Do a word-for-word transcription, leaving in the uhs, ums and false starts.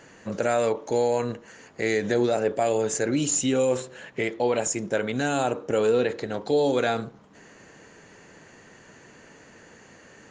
encontrado con eh, deudas de pagos de servicios, eh, obras sin terminar, proveedores que no cobran.